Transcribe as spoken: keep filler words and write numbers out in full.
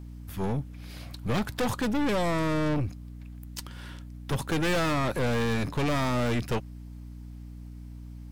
ורק תוך כדי ה... תוך כדי ה... כל ההתערבות